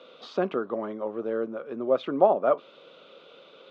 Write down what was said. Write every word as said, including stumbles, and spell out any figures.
center going over there in the in the Western Mall. That